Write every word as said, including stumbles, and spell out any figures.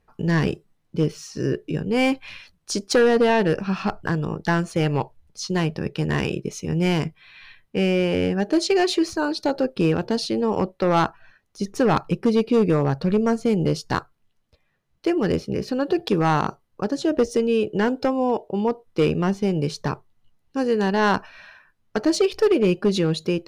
ないですよね。父親である母、あの、男性もしないといけないですよね。えー、私が出産したとき、私の夫は、実は育児休業は取りませんでした。でもですね、その時は、私は別に何とも思っていませんでした。なぜなら、私一人で育児をしてい